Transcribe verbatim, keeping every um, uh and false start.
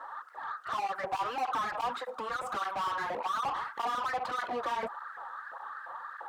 Hi everybody, I've got a bunch of deals going on right now, but I wanted to let you guys